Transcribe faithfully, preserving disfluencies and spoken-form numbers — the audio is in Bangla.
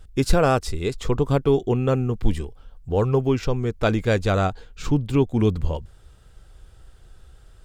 এছাড়া আছে ছোটখাটো অন্যান্য পুজো, বর্ণবৈষম্যের তালিকায় যারা শূদ্রকূলোদ্ভব